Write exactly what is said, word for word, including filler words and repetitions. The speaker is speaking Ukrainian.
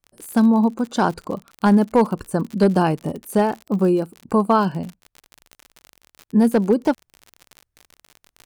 з самого початку, а не похапцем додайте. Це вияв поваги. Не забудьте